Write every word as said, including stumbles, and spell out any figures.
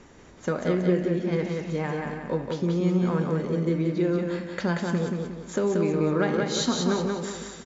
So everybody have their opinion on the individual classmate. So we will write a short note